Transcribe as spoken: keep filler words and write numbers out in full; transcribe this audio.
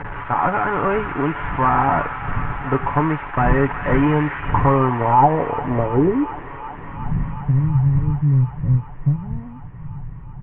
Frage an euch, und zwar bekomme ich bald Aliens Colonial Marines.